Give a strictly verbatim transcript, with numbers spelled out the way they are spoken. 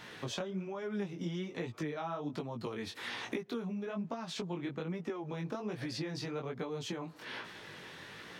hay inmuebles y este, a automotores. Esto es un gran paso porque permite aumentar la eficiencia en la recaudación,